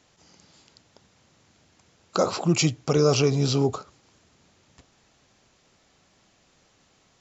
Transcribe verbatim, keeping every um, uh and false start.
как включить приложение звук